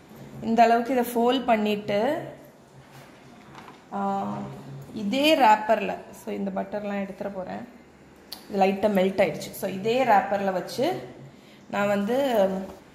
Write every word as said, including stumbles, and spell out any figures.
இந்த அளவுக்கு இதை ஃபோல்ட் பண்ணிட்டு இதே ரேப்பரில் ஸோ இந்த பட்டர்லாம் எடுத்துகிற போகிறேன். இது லைட்டாக மெல்ட் ஆகிடுச்சு. ஸோ இதே ரேப்பரில் வச்சு நான் வந்து